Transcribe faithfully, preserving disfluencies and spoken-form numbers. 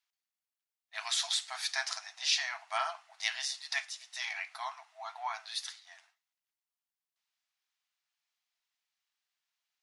Les ressources peuvent être des déchets urbains ou des résidus d'activités agricoles ou agro-industrielles.